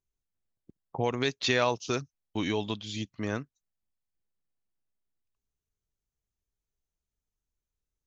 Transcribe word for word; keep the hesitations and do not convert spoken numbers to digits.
Corvette C altı. Bu yolda düz gitmeyen.